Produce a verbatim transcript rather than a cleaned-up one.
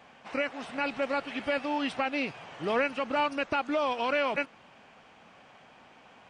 Τρέχουν στην άλλη πλευρά του γηπέδου οι Ισπανοί. Λορέντζο Μπράουν με ταμπλό, ωραίο.